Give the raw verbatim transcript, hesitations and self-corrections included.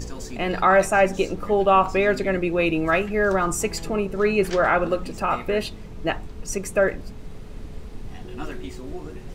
and R S I is getting cooled off. Bears are going to be waiting right here around six twenty-three is where I would look to top fish. That six thirty. And another piece of wood.